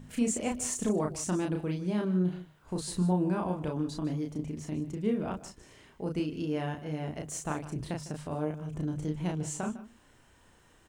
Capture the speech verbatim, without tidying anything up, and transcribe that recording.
Det finns ett stråk som ändå går igen hos många av dem som jag hittills har intervjuat. Och det är ett starkt intresse för alternativ hälsa.